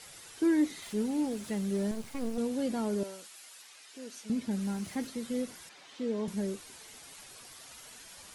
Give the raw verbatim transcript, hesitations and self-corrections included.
就是食物感觉它一个味道的就形成嘛，它其实是有很